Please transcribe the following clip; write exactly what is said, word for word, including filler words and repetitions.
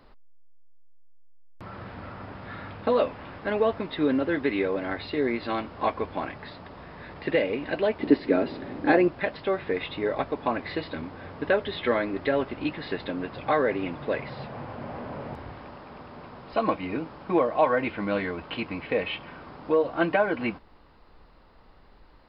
Hello, and welcome to another video in our series on aquaponics. Today, I'd like to discuss adding pet store fish to your aquaponics system without destroying the delicate ecosystem that's already in place. Some of you, who are already familiar with keeping fish, will undoubtedly